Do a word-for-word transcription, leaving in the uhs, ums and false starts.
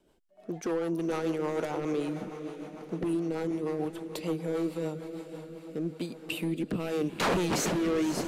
Join the nine-year-old army. We nine-year-olds will take over and beat PewDiePie and T-Series.